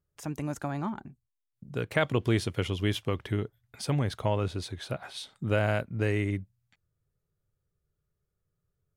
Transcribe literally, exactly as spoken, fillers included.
something was going on. The Capitol Police officials we spoke to in some ways call this a success, that they